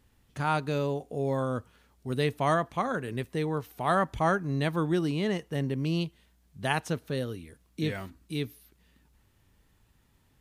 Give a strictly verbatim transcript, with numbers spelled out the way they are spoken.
Chicago, or were they far apart? And if they were far apart and never really in it, then to me, that's a failure. If, yeah. If